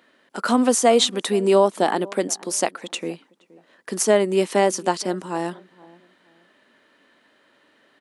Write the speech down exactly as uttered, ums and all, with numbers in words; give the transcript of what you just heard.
A conversation between the author and a principal secretary concerning the affairs of that empire.